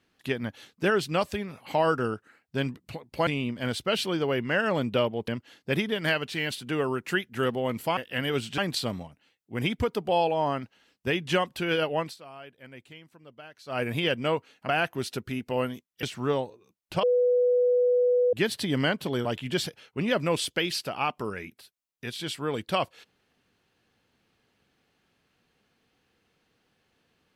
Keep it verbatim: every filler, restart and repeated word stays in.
getting it. There is nothing harder than playing, and especially the way Maryland doubled him, that he didn't have a chance to do a retreat dribble and find, and it was behind someone. When he put the ball on, they jumped to that one side, and they came from the backside, and he had no back was to people, and it's real tough. It gets to you mentally, like you just when you have no space to operate, it's just really tough.